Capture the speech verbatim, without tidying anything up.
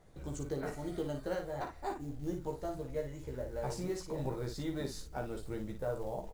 con su telefonito en la entrada, no importando, ya le dije la, la Así es como recibes a nuestro invitado.